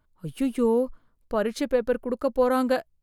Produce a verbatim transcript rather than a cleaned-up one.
அய்யய்யோ பரீட்சை பேப்பர் குடுக்கப் போறாங்க.